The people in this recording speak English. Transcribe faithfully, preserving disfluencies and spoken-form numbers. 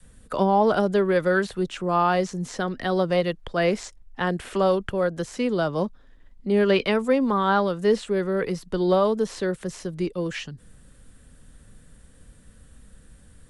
all other rivers which rise in some elevated place and flow toward the sea level, nearly every mile of this river is below the surface of the ocean.